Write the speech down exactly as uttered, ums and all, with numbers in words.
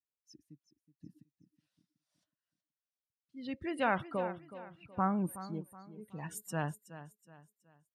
Puis j'ai plusieurs causes, je pense, qui expliquent la situation.